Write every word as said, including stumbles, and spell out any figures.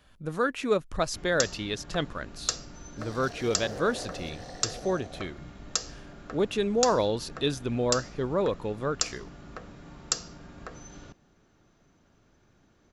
The virtue of prosperity is temperance. The virtue of adversity is fortitude, which in morals is the more heroical virtue.